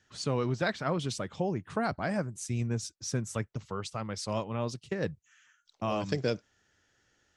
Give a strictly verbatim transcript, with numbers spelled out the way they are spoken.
So it was actually, I was just like, holy crap, I haven't seen this since like the first time I saw it when I was a kid. Um, well, I think that